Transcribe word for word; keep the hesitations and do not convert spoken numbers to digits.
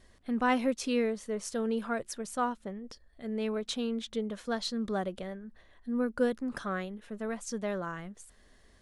And by her tears their stony hearts were softened, and they were changed into flesh and blood again, and were good and kind for the rest of their lives.